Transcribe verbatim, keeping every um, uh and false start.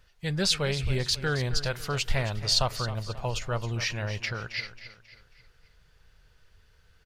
In this way, he experienced at first hand the suffering of the post-revolutionary church.